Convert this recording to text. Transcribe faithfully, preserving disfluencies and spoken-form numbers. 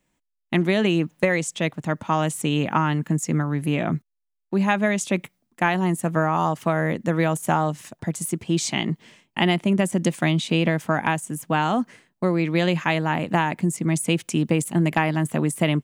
and really very strict with our policy on consumer review. We have very strict guidelines overall for the real self participation. And I think that's a differentiator for us as well, where we really highlight that consumer safety based on the guidelines that we set in